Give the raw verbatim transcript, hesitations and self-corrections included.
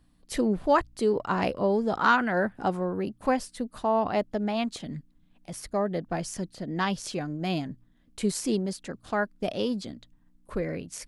To what do I owe the honor of a request to call at the mansion, escorted by such a nice young man, to see Mister Clark the agent?" queried